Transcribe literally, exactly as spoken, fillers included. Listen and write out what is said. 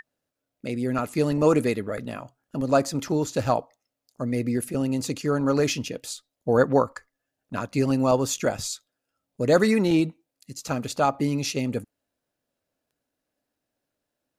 Maybe you're not feeling motivated right now and would like some tools to help. Or maybe you're feeling insecure in relationships or at work, not dealing well with stress. Whatever you need, it's time to stop being ashamed of